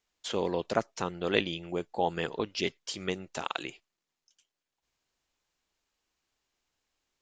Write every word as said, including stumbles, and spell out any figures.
solo trattando le lingue come oggetti mentali.